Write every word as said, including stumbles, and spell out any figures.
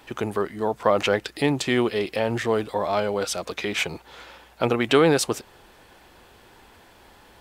to convert your project into a Android or iOS application. I'm going to be doing this with